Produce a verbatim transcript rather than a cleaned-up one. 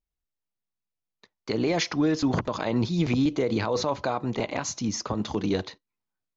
Der Lehrstuhl sucht noch einen Hiwi, der die Hausaufgaben der Erstis kontrolliert.